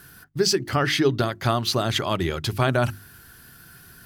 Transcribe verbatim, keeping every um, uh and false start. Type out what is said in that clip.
Visit carshield dot com slash audio to find out